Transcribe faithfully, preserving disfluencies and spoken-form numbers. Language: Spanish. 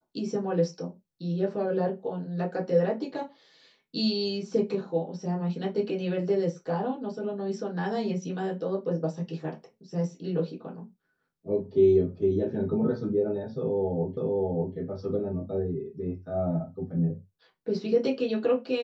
y se molestó. Y ella fue a hablar con la catedrática y se quejó. O sea, imagínate qué nivel de descaro, no solo no hizo nada y encima de todo, pues vas a quejarte. O sea, es ilógico, ¿no? Ok, ok. ¿Y al final cómo resolvieron eso o, o qué pasó con la nota de, de esta compañera? Pues fíjate que yo creo que